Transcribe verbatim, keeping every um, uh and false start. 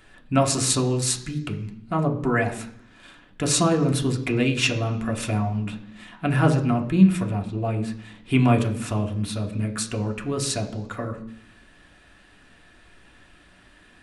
Not a soul speaking, not a breath. The silence was glacial and profound, and had it not been for that light, he might have thought himself next door to a sepulchre.